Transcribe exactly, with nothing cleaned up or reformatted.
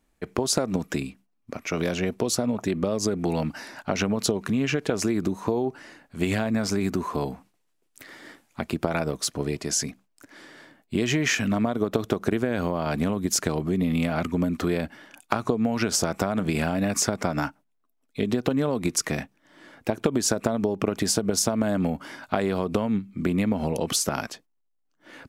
je posadnutý, bačovia, že je posadnutý Belzebulom a že mocou kniežaťa zlých duchov vyháňa zlých duchov. Aký paradox, poviete si. Ježiš na margo tohto krivého a nelogického obvinenia argumentuje, ako môže Satan vyháňať Satana. Je to nelogické. Takto by Satan bol proti sebe samému a jeho dom by nemohol obstáť.